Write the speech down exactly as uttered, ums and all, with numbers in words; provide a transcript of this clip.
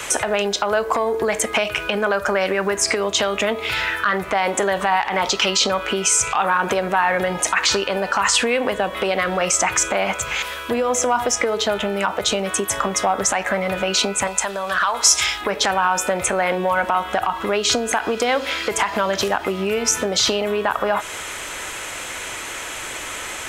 Arrange a local litter pick in the local area with school children, and then deliver an educational piece around the environment actually in the classroom with a B and M waste expert. We also offer school children the opportunity to come to our Recycling Innovation Centre, Milner House, which allows them to learn more about the operations that we do, the technology that we use, the machinery that we offer.